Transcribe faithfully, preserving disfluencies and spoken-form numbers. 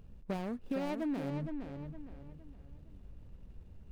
Well, here are the men.